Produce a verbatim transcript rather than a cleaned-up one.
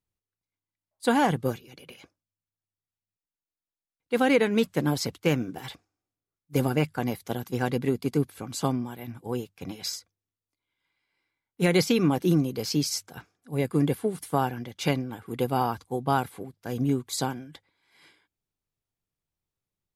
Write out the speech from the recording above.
Så här började det. Det var redan mitten av september. Det var veckan efter att vi hade brutit upp från sommaren och Ekenäs. Vi hade simmat in i det sista och jag kunde fortfarande känna hur det var att gå barfota i mjuk sand.